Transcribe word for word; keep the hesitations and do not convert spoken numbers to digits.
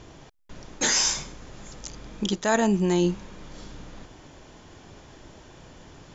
guitar and ней